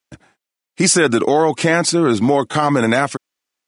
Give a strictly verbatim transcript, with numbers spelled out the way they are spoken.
He said that oral cancer is more common in Africa.